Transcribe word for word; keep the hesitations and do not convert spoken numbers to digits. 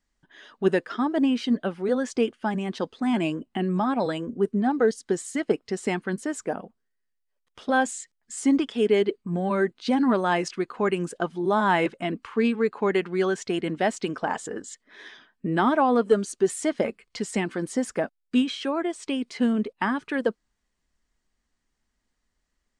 with a combination of real estate financial planning and modeling with numbers specific to San Francisco, plus syndicated, more generalized recordings of live and pre-recorded real estate investing classes, not all of them specific to San Francisco. Be sure to stay tuned after the